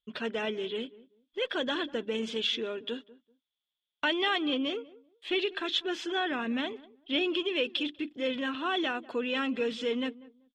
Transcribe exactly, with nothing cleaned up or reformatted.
kaderleri ne kadar da benzeşiyordu. Anneannenin feri kaçmasına rağmen rengini ve kirpiklerini hala koruyan gözlerine